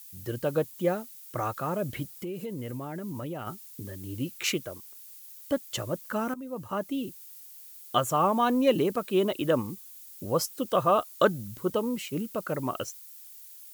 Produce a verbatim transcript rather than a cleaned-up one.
द्रुतगत्या प्राकारभित्तेः निर्माणं मया न निरीक्षितम्, तत् चमत्कारमिव भाति! असामान्यलेपकेन इदं वस्तुतः अद्भुतं शिल्पकर्म अस्ति।